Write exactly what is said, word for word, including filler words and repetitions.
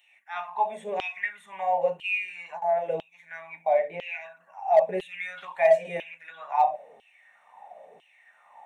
आपको भी सुना, आपने भी सुना होगा कि हाँ लवकुश नाम की पार्टी है, आप, आपने सुनी हो तो कैसी है, मतलब आप